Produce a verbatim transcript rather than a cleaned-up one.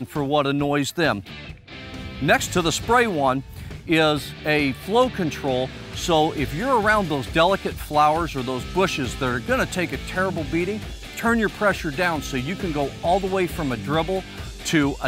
for what annoys them. Next to the spray one is a flow control, so if you're around those delicate flowers or those bushes that are going to take a terrible beating, turn your pressure down so you can go all the way from a dribble to a